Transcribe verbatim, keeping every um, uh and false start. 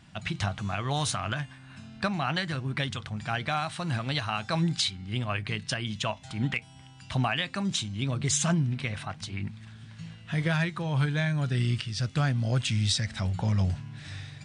阿 Peter 同埋 Rosa 咧，今晚咧就會繼續同大家分享一下金錢以外嘅製作點滴，同埋咧金錢以外嘅新嘅發展。係嘅，喺過去咧，我哋其實都係摸住石頭過路。